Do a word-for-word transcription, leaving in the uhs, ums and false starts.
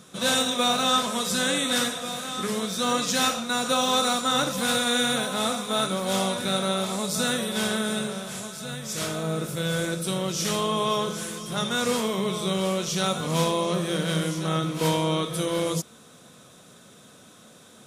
دل برم حسینه روز و شب ندارم حرفه اول و آخرم حسینه صرف تو شد همه روز و شبهای من با تو